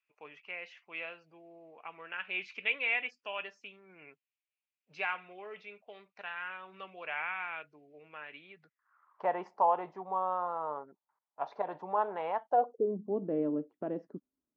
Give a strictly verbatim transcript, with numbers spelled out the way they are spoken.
no podcast foi as do Amor na Rede, que nem era história, assim, de amor, de encontrar um namorado, um marido. Que era a história de uma... Acho que era de uma neta com o vô dela, que parece que